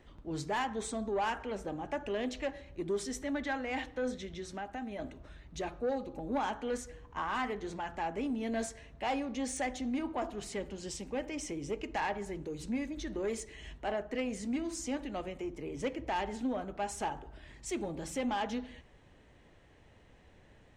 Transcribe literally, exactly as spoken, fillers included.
Os dados são do Atlas da Mata Atlântica e do Sistema de Alertas de Desmatamento. De acordo com o Atlas, a área desmatada em Minas caiu de sete mil quatrocentos e cinquenta e seis hectares em dois mil e vinte e dois para três mil cento e noventa e três hectares no ano passado. Segundo a CEMAD,